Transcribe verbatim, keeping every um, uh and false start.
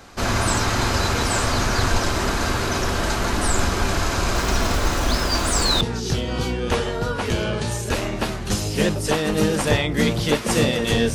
Kitten is angry, kitten is